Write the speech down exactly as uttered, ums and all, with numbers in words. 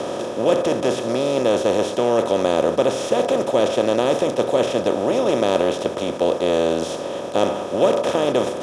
what did this mean as a historical matter? But a second question, and I think the question that really matters to people is, um, what kind of